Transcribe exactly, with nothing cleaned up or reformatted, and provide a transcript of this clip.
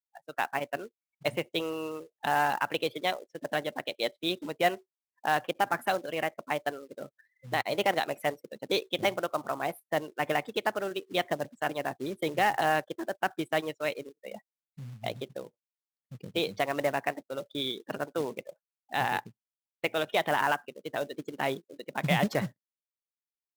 suka Python, existing, eee, application-nya sudah terlanjur pakai P-H-P, kemudian, eee, kita paksa untuk rewrite ke Python gitu. Nah, ini kan nggak make sense gitu. Jadi kita yang perlu compromise dan lagi-lagi kita perlu li lihat gambar besarnya tadi sehingga, eee, kita tetap bisa nyesuaiin gitu ya, kayak gitu. Oke Jadi oke. jangan mendewakan teknologi tertentu gitu. Eee, Oke. teknologi adalah alat gitu, tidak untuk dicintai, untuk dipakai aja.